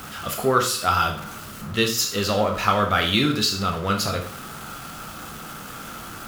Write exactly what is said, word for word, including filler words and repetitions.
Of course, uh, this is all empowered by you. This is not a one-sided